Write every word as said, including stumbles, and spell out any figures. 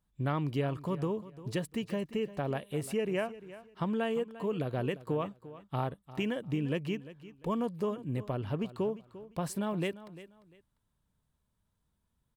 ᱱᱟᱢᱜᱤᱭᱟᱞ ᱠᱚᱫᱚ ᱡᱟᱹᱥᱛᱤ ᱠᱟᱭᱛᱮ ᱛᱟᱞᱟ ᱮᱥᱤᱭᱟ ᱨᱮᱭᱟᱜ ᱦᱟᱢᱞᱟᱭᱮᱫ ᱠᱚ ᱞᱟᱜᱟ ᱞᱮᱫ ᱠᱚᱣᱟ ᱟᱨ ᱛᱤᱱᱟᱹᱜ ᱫᱤᱱ ᱞᱟᱹᱜᱤᱫ ᱯᱚᱱᱚᱛ ᱫᱚ ᱱᱮᱯᱟᱞ ᱦᱟᱹᱵᱤᱡ ᱠᱚ ᱯᱟᱥᱱᱟᱣ ᱞᱮᱫ ᱾